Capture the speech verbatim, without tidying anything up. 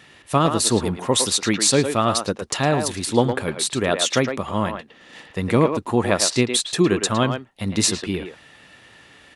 Father saw him cross the street so fast that the tails of his long coat stood out straight behind, then go up the courthouse steps two at a time and disappear.